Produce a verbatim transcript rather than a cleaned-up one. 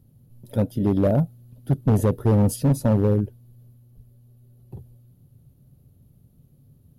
Quand il est là, toutes mes appréhensions s'envolent.